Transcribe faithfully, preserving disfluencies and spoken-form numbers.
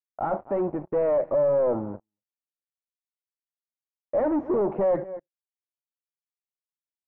I think that that um every single character